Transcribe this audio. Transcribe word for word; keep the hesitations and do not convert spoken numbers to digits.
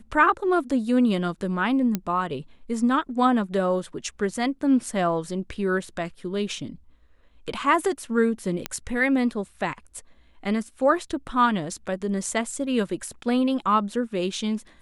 The problem of the union of the mind and the body is not one of those which present themselves in pure speculation. It has its roots in experimental facts, and is forced upon us by the necessity of explaining observations